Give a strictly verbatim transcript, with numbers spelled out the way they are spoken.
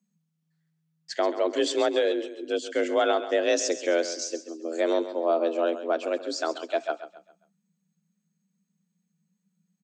Parce qu'en plus, moi, de, de ce que je vois, l'intérêt, c'est que si c'est vraiment pour réduire les courbatures et tout, c'est un truc à faire.